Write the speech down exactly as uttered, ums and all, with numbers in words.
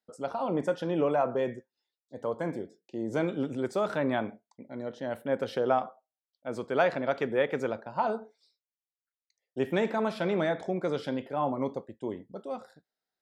הצלחה, אבל מצד שני לא לאבד את האותנטיות, כי זה לצורך העניין, אני עוד שנייה אפנה את השאלה הזאת אלייך, אני רק אדייק את זה לקהל. לפני כמה שנים היה תחום כזה שנקרא אומנות הפיתוי, בטוח